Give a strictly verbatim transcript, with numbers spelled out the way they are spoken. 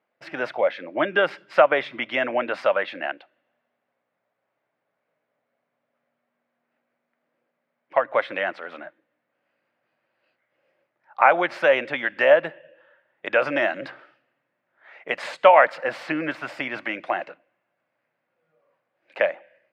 Ask you this question. When does salvation begin? When does salvation end? Hard question to answer, isn't it? I would say until you're dead, it doesn't end. It starts as soon as the seed is being planted. Okay.